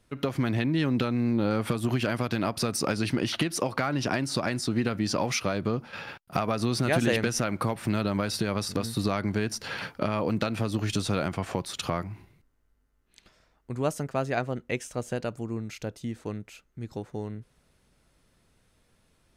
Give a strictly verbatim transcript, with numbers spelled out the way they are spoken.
auf mein Handy und dann äh, versuche ich einfach den Absatz, also ich, ich gebe es auch gar nicht eins zu eins so wieder, wie ich es aufschreibe, aber so ist natürlich ja, besser im Kopf, ne? Dann weißt du ja, was, mhm. was du sagen willst äh, und dann versuche ich das halt einfach vorzutragen. Und du hast dann quasi einfach ein extra Setup, wo du ein Stativ und Mikrofon...